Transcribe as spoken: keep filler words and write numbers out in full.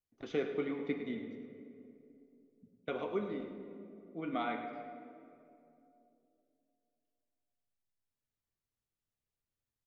انت شايف كل يوم في جديد. طب هقول لي، قول معاك.